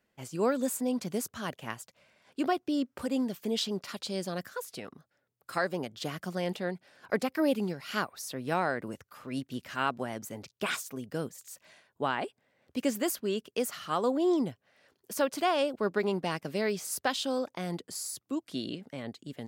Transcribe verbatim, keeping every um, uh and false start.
As you're listening to this podcast, you might be putting the finishing touches on a costume, carving a jack-o'-lantern, or decorating your house or yard with creepy cobwebs and ghastly ghosts. Why? Because this week is Halloween. So today, we're bringing back a very special and spooky and even